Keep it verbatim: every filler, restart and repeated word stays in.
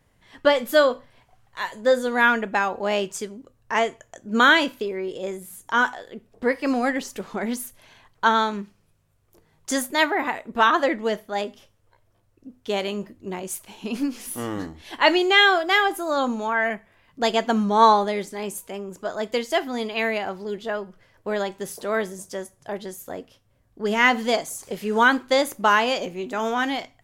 But so uh, there's a roundabout way to. I my theory is uh, brick and mortar stores, um, just never ha- bothered with like getting nice things. Mm. I mean now now it's a little more like at the mall. There's nice things, but like there's definitely an area of Luzhou where like the stores is just are just like, we have this. If you want this, buy it. If you don't want it,